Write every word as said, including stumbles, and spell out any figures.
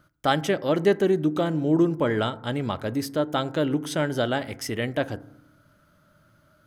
तांचें अर्दें तरी दुकान मोडून पडलां आनी म्हाका दिसता तांकां लुकसाण जालां एक्सिडंटा खातीर